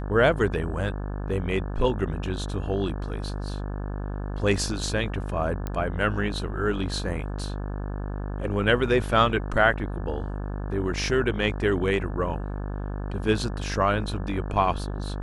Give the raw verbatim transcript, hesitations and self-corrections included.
Wherever they went, they made pilgrimages to holy places, places sanctified by memories of early saints. And whenever they found it practicable, they were sure to make their way to Rome, to visit the shrines of the apostles